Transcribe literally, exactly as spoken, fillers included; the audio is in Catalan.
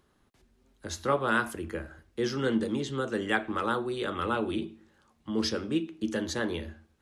Es troba a Àfrica: és un endemisme del llac Malawi a Malawi, Moçambic i Tanzània.